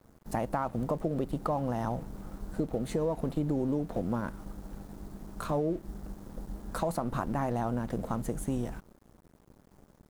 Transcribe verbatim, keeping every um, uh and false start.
สายตาผมก็พุ่งไปที่กล้องแล้วคือผมเชื่อว่าคนที่ดูรูปผมอ่ะเขาเขาสัมผัสได้แล้วนะถึงความเซ็กซี่อ่ะ